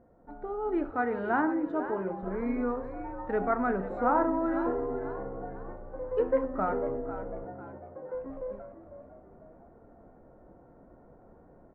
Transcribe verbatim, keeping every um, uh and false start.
Todo viajar en lancha por los ríos, treparme a los árboles y pescar.